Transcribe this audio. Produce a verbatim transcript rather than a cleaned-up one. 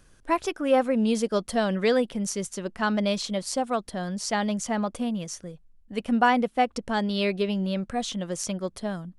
Practically every musical tone really consists of a combination of several tones sounding simultaneously, the combined effect upon the ear giving the impression of a single tone.